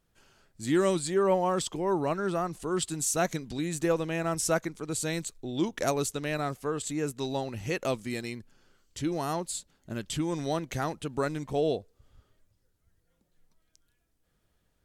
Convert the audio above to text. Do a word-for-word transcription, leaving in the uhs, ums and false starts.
zero zero our score. Runners on first and second. Bleasdale the man on second for the Saints. Luke Ellis the man on first. He has the lone hit of the inning. Two outs and a two and one count to Brendan Cole.